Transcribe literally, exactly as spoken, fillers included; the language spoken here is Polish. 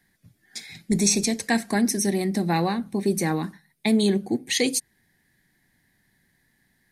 Gdy się ciotka w końcu zorientowała, powiedziała: — Emilku, przyjdź